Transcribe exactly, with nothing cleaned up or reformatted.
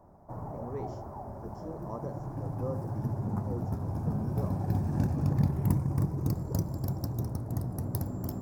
Enraged, the king ordered the girl to be imposed in the middle of the